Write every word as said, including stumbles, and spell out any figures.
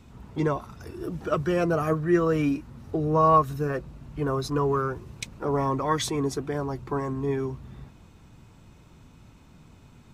you know, a band that I really love that, you know, is nowhere around our scene is a band like Brand New.